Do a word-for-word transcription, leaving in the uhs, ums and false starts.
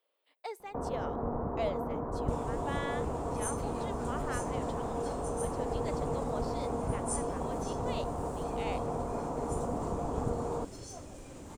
二三九二三九八八。想要复制华航还有长荣的符合球金的成功模式，赶快把握机会。零二